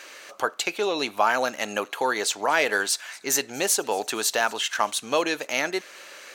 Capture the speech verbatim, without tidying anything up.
particularly violent and notorious rioters is admissible to establish Trump's motive and it